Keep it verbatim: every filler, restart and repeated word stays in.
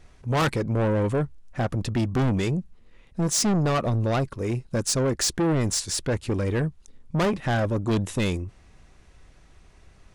The market, moreover, happened to be booming, and it seemed not unlikely that so experienced a speculator might have a good thing.